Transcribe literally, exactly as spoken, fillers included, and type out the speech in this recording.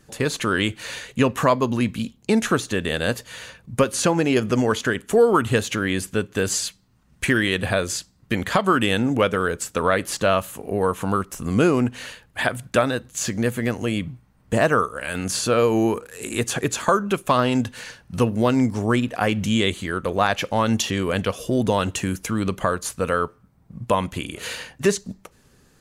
history, you'll probably be interested in it. But so many of the more straightforward histories that this period has been covered in, whether it's The Right Stuff or From Earth to the Moon, have done it significantly better. And so it's it's hard to find the one great idea here to latch onto and to hold on to through the parts that are bumpy. This